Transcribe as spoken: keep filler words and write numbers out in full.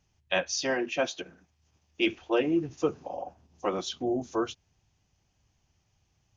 At Cirencester, he played football for the school first.